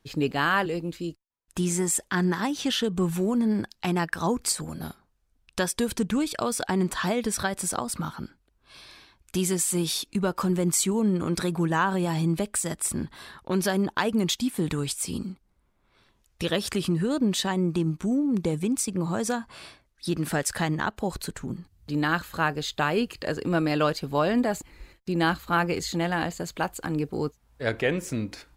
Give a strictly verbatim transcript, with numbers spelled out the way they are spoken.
Ich bin egal irgendwie. Dieses anarchische Bewohnen einer Grauzone, das dürfte durchaus einen Teil des Reizes ausmachen. Dieses sich über Konventionen und Regularia hinwegsetzen und seinen eigenen Stiefel durchziehen. Die rechtlichen Hürden scheinen dem Boom der winzigen Häuser jedenfalls keinen Abbruch zu tun. Die Nachfrage steigt, also immer mehr Leute wollen das. Die Nachfrage ist schneller als das Platzangebot. Ergänzend